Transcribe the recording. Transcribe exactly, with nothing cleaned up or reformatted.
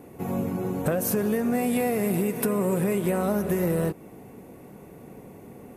असल में ये ही तो है याद।